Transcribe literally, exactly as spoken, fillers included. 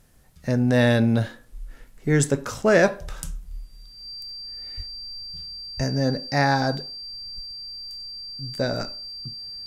And then here's the clip. And then add the